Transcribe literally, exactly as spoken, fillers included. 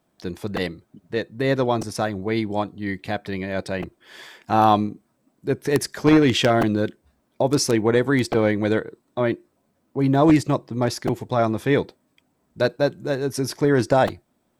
than for them. They're, they're the ones that are saying, we want you captaining our team. Um, it, it's clearly shown that obviously whatever he's doing, whether, I mean, we know he's not the most skillful player on the field. That that that's as clear as day.